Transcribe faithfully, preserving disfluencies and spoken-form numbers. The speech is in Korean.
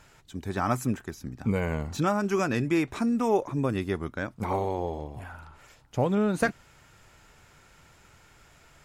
좀 되지 않았으면 좋겠습니다. 네. 지난 한 주간 엔비에이 판도 한번 얘기해 볼까요? 오. 저는 색